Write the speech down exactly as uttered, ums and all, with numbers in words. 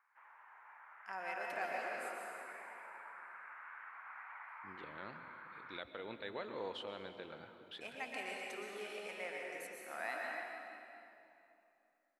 A ver, otra vez. Ya. ¿La pregunta igual o solamente la opción? Es la que destruye el Everest, ¿no? ¿Eh?